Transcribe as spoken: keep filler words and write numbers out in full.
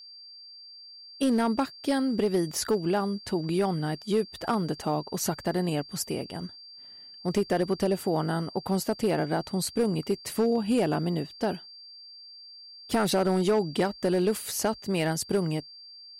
Innan backen bredvid skolan tog Jonna ett djupt andetag och saktade ner på stegen. Hon tittade på telefonen och konstaterade att hon sprungit i två hela minuter. Kanske hade hon joggat eller lufsat mer än sprungit.